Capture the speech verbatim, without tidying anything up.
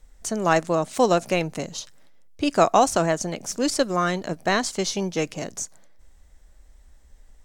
and live well full of game fish. Pico also has an exclusive line of bass fishing jig heads.